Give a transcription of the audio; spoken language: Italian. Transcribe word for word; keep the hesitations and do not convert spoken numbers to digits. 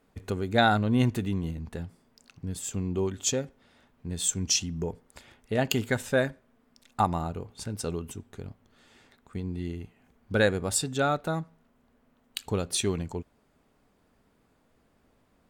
vegano, niente di niente, nessun dolce, nessun cibo, e anche il caffè amaro, senza lo zucchero. Quindi breve passeggiata, colazione col